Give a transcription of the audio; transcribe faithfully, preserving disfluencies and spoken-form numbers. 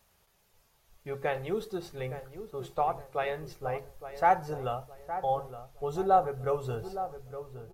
You can use this link to start clients like Chatzilla on Mozilla web browsers.